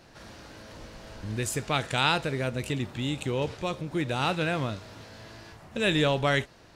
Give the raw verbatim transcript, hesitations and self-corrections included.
Vamos descer pra cá, tá ligado? Naquele pique. Opa, com cuidado, né, mano? Olha ali, ó, o barquinho